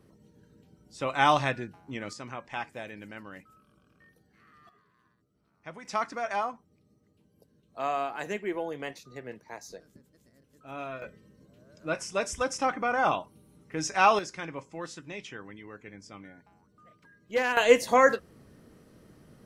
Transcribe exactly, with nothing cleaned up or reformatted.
So Al had to, you know, somehow pack that into memory. Have we talked about Al? Uh, I think we've only mentioned him in passing. Uh, let's let's let's talk about Al, because Al is kind of a force of nature when you work at Insomniac. Yeah, it's hard.